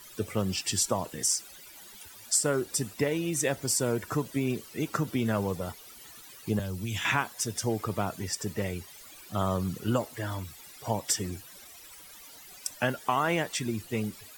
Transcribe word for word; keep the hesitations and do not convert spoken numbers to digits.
the plunge to start this. So today's episode could be, it could be no other. You know, we had to talk about this today. Um, lockdown part two. And I actually think